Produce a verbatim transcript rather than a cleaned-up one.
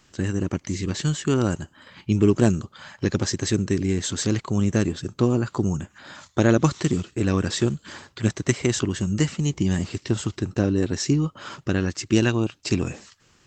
a través de la participación ciudadana, involucrando la capacitación de líderes sociales comunitarios en todas las comunas, para la posterior elaboración de una estrategia de solución definitiva en gestión sustentable de residuos para el archipiélago de Chiloé.